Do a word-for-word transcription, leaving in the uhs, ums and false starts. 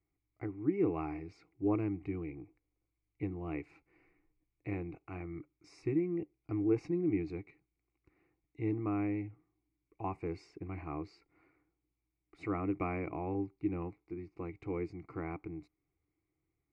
I realize what I'm doing in life, and I'm sitting, I'm listening to music in my office, in my house, surrounded by all, you know, these like toys and crap, and